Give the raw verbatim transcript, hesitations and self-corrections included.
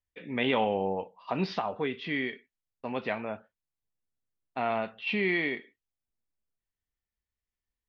没有很少会去怎么讲呢？呃，去